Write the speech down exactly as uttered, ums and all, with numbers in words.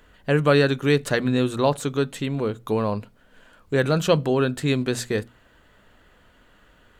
Everybody had a great time and there was lots of good teamwork going on. We had lunch on board and tea and biscuit.